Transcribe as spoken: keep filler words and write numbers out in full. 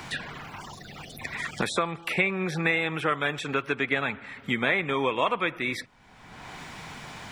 Now, some kings' names are mentioned at the beginning. You may know a lot about these